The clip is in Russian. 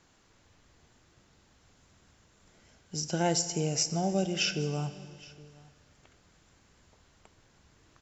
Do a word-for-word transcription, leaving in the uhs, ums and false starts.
здрасьте я снова решила